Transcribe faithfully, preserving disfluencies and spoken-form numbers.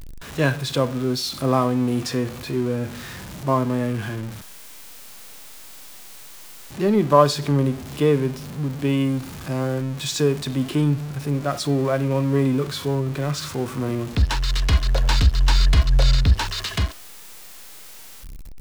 yeah, this job was allowing me to, to uh, buy my own home. The only advice I can really give it would be um, just to, to be keen. I think that's all anyone really looks for and can ask for from anyone.